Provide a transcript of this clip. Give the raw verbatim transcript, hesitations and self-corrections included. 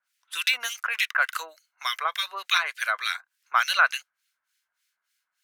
जुदि नों क्रेडिट कार्डखौ माब्लाबाबो बाहायफेराब्ला मानो लादों?